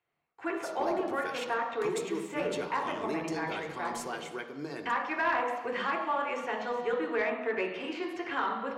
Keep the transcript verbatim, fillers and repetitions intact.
Quit for only birthday factories that use safe, ethical manufacturing practices. Pack your bags with high-quality essentials you'll be wearing for vacations to come with